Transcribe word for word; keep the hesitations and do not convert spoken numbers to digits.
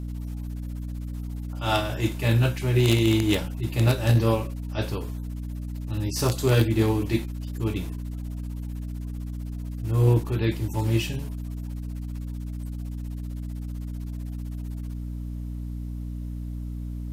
uh, it cannot really, yeah, it cannot handle at all. Only software video decoding. No codec information.